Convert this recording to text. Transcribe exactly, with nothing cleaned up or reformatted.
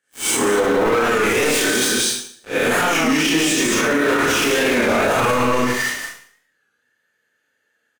where what are the answers and contributions to regular Christianity by home.